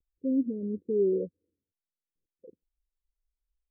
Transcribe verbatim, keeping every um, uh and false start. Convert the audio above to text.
asking him to